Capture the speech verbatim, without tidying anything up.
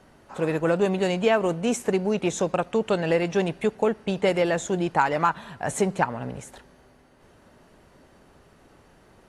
quattro virgola due milioni di euro distribuiti soprattutto nelle regioni più colpite del sud Italia. Ma eh, sentiamo la Ministra.